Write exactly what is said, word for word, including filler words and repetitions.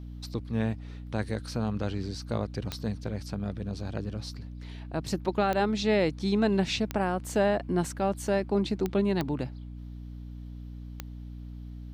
postupně, tak jak se nám daří získávat ty rostliny, které chceme, aby na zahradě rostly. Předpokládám, že tím naše práce na skalce končit úplně nebude.